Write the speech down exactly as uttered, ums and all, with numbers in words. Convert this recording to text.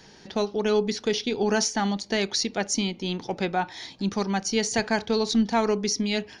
თვალყურეობის ქვეშ კი ორას სამოცდაექვსი პაციენტი იმყოფება. ინფორმაცია საქართველოს მთავრობის მიერ